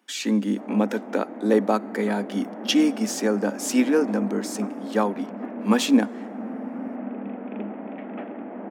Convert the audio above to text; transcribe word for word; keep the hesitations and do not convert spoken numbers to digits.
ꯁꯤꯡꯒꯤ ꯃꯊꯛꯇ ꯂꯩꯕꯥꯛ ꯀꯌꯥꯒꯤ ꯆꯦꯒꯤ ꯁꯦꯜꯗ ꯁꯤꯔꯤꯌꯦꯜ ꯅꯝꯕꯔꯁꯤꯡ ꯌꯥꯎꯔꯤ꯫ ꯃꯁꯤꯅ